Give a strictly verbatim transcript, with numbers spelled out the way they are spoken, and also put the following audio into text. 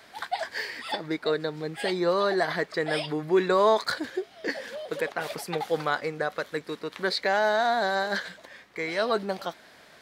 Sabi ko naman sa'yo, lahat yan nagbubulok. Pagkatapos mong kumain, dapat nagtututbrush ka. Kaya wag nang kak...